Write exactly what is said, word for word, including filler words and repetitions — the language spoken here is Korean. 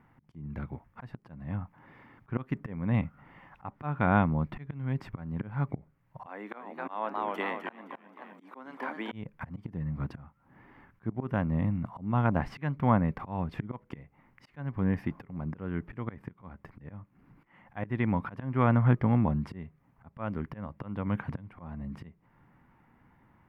바뀐다고 하셨잖아요. 그렇기 때문에 아빠가 뭐 퇴근 후에 집안일을 하고 아이가 엄마와 놀게 하는 거, 이거는 답이 아니게 되는 거죠. 그보다는 엄마가 낮 시간 동안에 더 즐겁게 시간을 보낼 수 있도록 만들어줄 필요가 있을 것 같은데요. 아이들이 뭐 가장 좋아하는 활동은 뭔지, 아빠가 놀 때는 어떤 점을 가장 좋아하는지,